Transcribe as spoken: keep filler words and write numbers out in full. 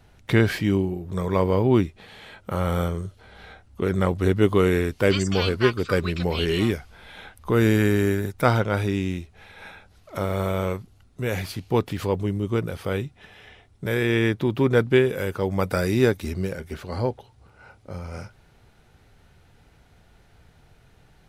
curfew na lava hui. Uh, koe nau pepe koe taimi mohe pe, koe taimi mohe ia. Koe tahanga hi uh, mea he sipoti wha mui mui koe na whai. Ne tūtū net pe e kau mata ia ki he mea ke whakahoko. Uh,